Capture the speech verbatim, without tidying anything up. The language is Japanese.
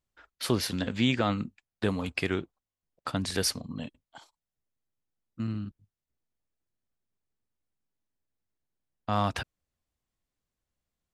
そうですね。ヴィーガンでもいける感じですもんね。うん。ああ、